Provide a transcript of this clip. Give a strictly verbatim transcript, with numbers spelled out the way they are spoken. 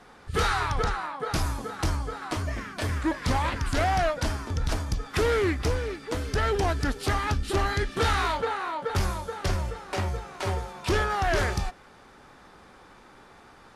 Good cocktail. King. They want the chop train down. Kill it.